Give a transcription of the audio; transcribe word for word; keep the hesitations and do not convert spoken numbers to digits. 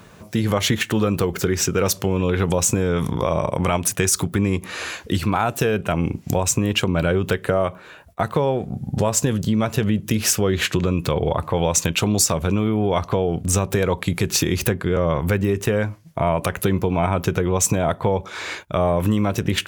tých vašich študentov, ktorých ste teraz spomenuli, že vlastne v, v rámci tej skupiny ich máte, tam vlastne niečo merajú, tak ako vlastne vnímate vy tých svojich študentov? Ako vlastne čomu sa venujú? Ako za tie roky, keď ich tak vediete a takto im pomáhate, tak vlastne ako vnímate tých